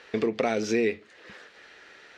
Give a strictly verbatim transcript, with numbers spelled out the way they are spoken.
Sempre um prazer